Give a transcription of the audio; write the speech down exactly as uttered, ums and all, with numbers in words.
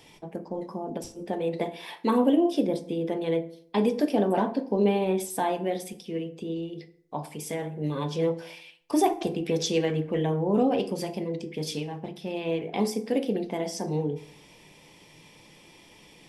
Concordo assolutamente. Ma volevo chiederti, Daniele, hai detto che hai lavorato come Cyber Security Officer, immagino. Cos'è che ti piaceva di quel lavoro e cos'è che non ti piaceva? Perché è un settore che mi interessa molto.